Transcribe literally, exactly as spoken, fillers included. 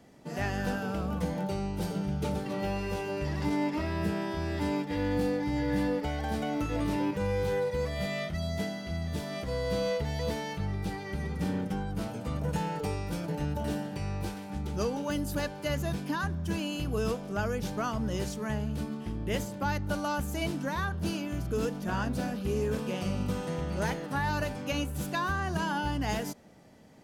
The windswept desert country will flourish from this rain. Despite the loss in drought years, good times are here again. Black cloud against the skyline as